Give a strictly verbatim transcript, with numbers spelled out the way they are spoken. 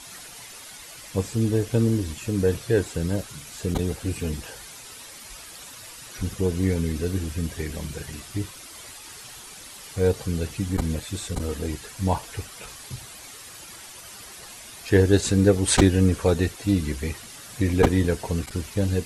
Aslında Efendimiz için belki her sene sene yok hüzündü. Çünkü o bu yönüyle de hüzün peygamberiydi. Hayatındaki gülmesi sınırlıydı, mahduttu. Çehresinde bu seyrin ifade ettiği gibi birileriyle konuşurken hep